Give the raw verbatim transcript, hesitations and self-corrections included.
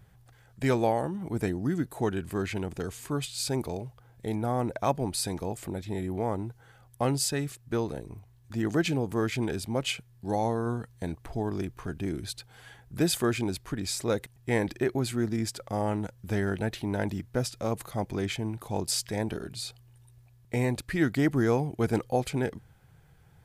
The Alarm, with a re-recorded version of their first single, a non-album single from nineteen eighty-one, Unsafe Building. The original version is much rawer and poorly produced. This version is pretty slick, and it was released on their nineteen ninety Best Of compilation called Standards. And Peter Gabriel with an alternate